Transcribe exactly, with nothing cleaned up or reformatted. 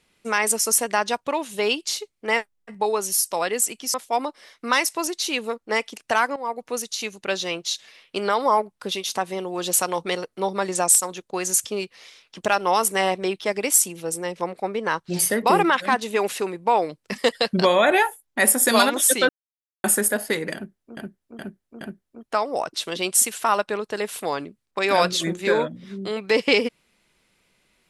mais a sociedade aproveite, né, boas histórias e que isso é uma forma mais positiva, né, que tragam algo positivo para a gente e não algo que a gente está vendo hoje, essa norma- normalização de coisas que, que para nós, né, é meio que agressivas, né? Vamos combinar. Com Bora certeza. marcar de ver um filme bom? Bora? Essa semana Vamos eu tô sim. na sexta-feira. Então, ótimo. A gente se fala pelo telefone. Foi Tá bom, ótimo, viu? então. Um beijo.